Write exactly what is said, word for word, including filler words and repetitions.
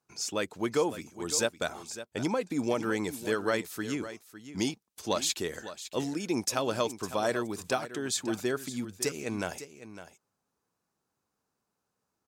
like Wegovy or Zepbound, and you might be wondering if they're right for you. Meet PlushCare, a leading telehealth provider with doctors who are there for you day and night.